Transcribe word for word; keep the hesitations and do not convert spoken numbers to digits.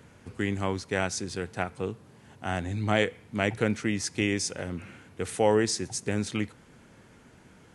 greenhouse gases are tackled. And in my, my country's case, um, the forest, it's densely